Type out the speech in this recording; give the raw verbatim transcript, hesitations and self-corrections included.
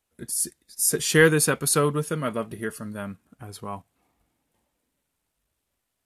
share this episode with them. I'd love to hear from them as well.